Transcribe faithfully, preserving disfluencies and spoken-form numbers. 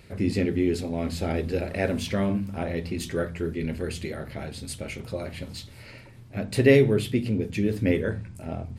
These interviews alongside uh, Adam Strom, I I T's Director of University Archives and Special Collections. Uh, today we're speaking with Judith Mader, uh,